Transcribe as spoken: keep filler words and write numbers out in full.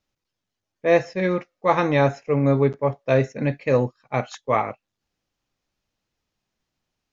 Beth yw'r gwahaniaeth rhwng y wybodaeth yn y cylch a'r sgwâr?